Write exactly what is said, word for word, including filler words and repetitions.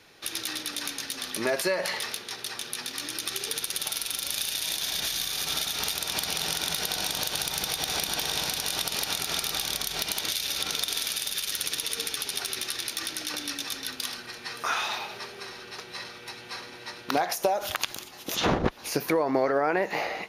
And that's it. Next up is to throw a motor on it